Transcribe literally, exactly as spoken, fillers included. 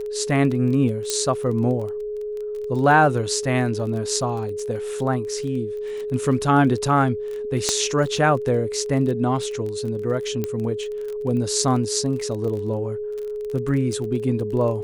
standing near, suffer more. The lather stands on their sides, their flanks heave, and from time to time they stretch out their extended nostrils in the direction from which, when the sun sinks a little lower, the breeze will begin to blow.